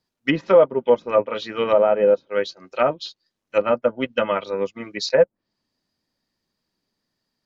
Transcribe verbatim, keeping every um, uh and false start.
Vista la proposta del regidor de l'Àrea de Serveis Centrals, de data vuit de març de dos mil disset,